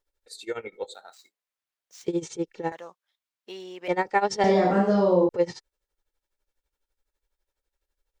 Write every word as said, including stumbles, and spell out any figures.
presión y cosas así. Sí, sí, claro. Y ven acá, o sea, llamando, pues